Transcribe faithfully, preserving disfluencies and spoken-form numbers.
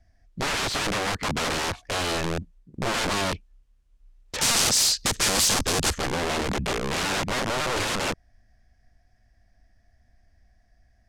you also had to work your butt off and really tell us if there was something different we wanted to do.